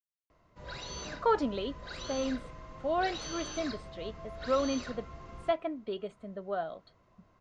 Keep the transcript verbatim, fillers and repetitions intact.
Accordingly, Spain's foreign tourist industry has grown into the second biggest in the world.